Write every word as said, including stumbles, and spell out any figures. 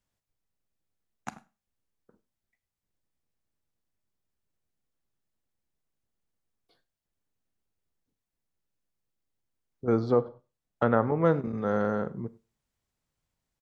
بالظبط. انا عموما آه،